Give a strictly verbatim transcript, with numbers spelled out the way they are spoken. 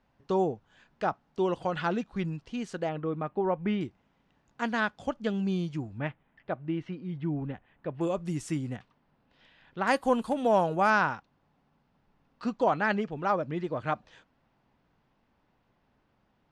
โตกับตัวละครฮาร์ลีย์ควินที่แสดงโดยมาร์โก ร็อบบี้อนาคตยังมีอยู่ไหมกับ ดี ซี อี ยู เนี่ยกับ World of ดี ซี เนี่ยหลายคนเขามองว่าคือก่อนหน้านี้ผมเล่าแบบนี้ดีกว่าครับ